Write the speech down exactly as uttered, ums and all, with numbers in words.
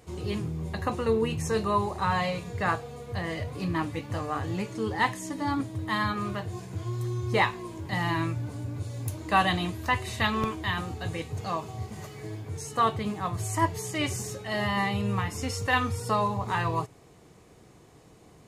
In a couple of weeks ago I got uh, in a bit of a little accident and yeah, um, got an infection and a bit of starting of sepsis uh, in my system, so I was